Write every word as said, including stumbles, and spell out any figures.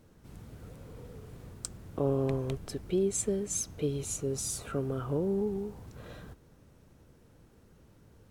All to pieces, pieces from a whole.